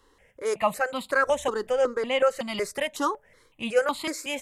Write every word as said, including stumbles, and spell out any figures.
eh, causando estragos, sobre todo en veleros en el estrecho, y yo no sé si